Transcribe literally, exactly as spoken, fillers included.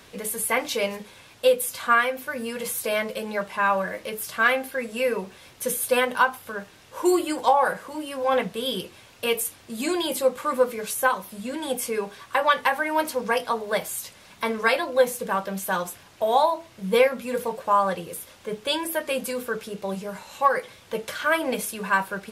this ascension, it's time for you to stand in your power. It's time for you to stand up for who you are, who you want to be. It's, you need to approve of yourself. You need to, I want everyone to write a list, and write a list about themselves, all their beautiful qualities, the things that they do for people, your heart, the kindness you have for people.